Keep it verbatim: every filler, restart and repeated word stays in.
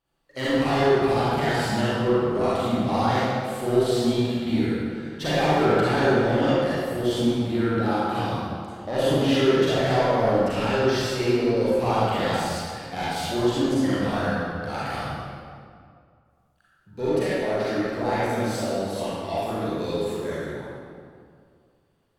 Empire Podcast Network, brought to you by Full Sneak Gear. Check out their entire lineup at full sneak gear dot com. Also be sure to check out our entire stable of podcasts at sportsmans empire dot com. Bowtech Archery prides themselves on offering a bow for everyone.